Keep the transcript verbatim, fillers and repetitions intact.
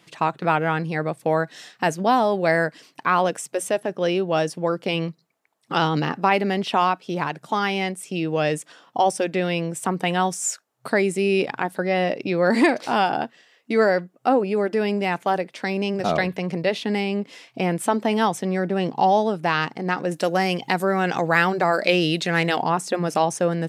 talked about it on here before as well, where Alex specifically was working um, at Vitamin Shop. He had clients. He was also doing something else crazy. I forget. You were... Uh, You were, oh, you were doing the athletic training, the oh. strength and conditioning, and something else. And you were doing all of that. And that was delaying everyone around our age. And I know Austin was also in the